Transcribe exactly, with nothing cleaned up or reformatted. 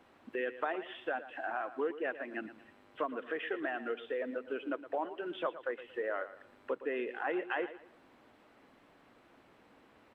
The advice that uh, we're getting and from the fishermen are saying that there's an abundance of fish there, but they, I, I